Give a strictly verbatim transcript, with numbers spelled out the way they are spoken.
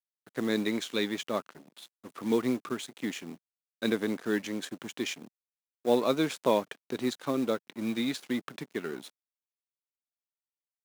recommending slavish doctrines, of promoting persecution, and of encouraging superstition, while others thought that his conduct in these three particulars